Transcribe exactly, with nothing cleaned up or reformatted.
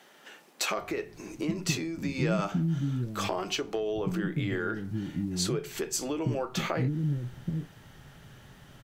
tuck it into the uh, concha bowl of your ear so it fits a little more tight.